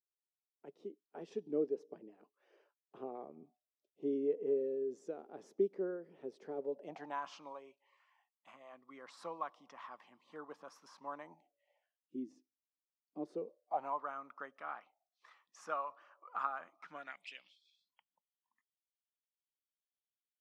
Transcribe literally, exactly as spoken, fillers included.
I, keep, I should know this by now. Um, he is a speaker, has traveled internationally, and we are so lucky to have him here with us this morning. He's also an all-round great guy. So uh, come on up, Jim.